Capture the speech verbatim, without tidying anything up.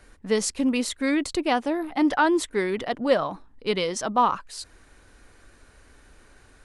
This can be screwed together and unscrewed at will. It is a box.